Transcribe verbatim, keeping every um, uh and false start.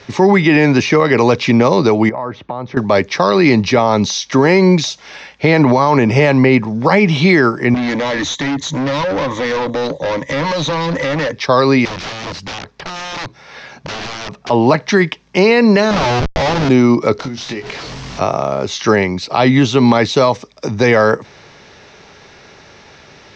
Before we get into the show, I got to let you know that we are sponsored by Charlie and John Strings, hand-wound and handmade right here in the United States, now available on Amazon and at charlie and johns dot com. They have electric and now all new acoustic uh, strings. I use them myself. They are